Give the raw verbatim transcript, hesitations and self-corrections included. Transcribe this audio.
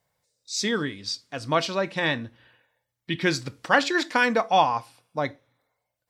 series as much as I can, because the pressure's kind of off. Like,